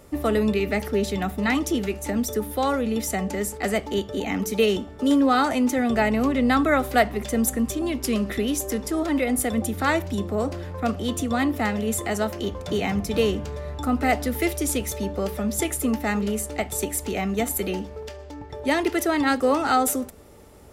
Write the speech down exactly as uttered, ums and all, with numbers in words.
following the evacuation of ninety victims to four relief centres as at eight a m today. Meanwhile, in Terengganu, the number of flood victims continued to increase to two hundred seventy-five people from eighty-one families as of eight a m today, compared to fifty-six people from sixteen families at six p m yesterday. Yang di-Pertuan Agong, Al Sultan